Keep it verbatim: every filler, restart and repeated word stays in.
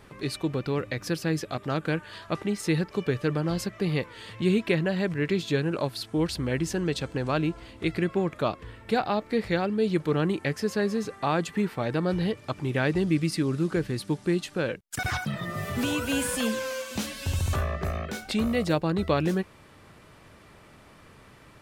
इसको बतौर एक्सरसाइज अपनाकर अपनी सेहत को बेहतर बना सकते हैं। यही कहना है British journal of sports medicine में छपने वाली एक रिपोर्ट का। क्या आपके ख्याल में ये पुरानी एक्सरसाइजेज आज भी फायदेमंद हैं? अपनी राय दें बीबीसी उर्दू के फेसबुक पेज पर। बीबीसी। चीन ने जापानी पार्लियामेंट